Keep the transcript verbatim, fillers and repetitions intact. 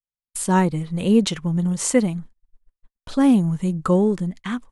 Beside it, an aged woman was sitting, playing with a golden apple.